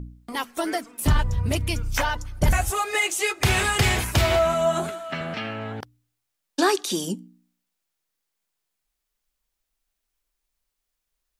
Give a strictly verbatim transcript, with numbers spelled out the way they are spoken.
Now from the top, make it drop. That's, That's what makes you beautiful. Likey.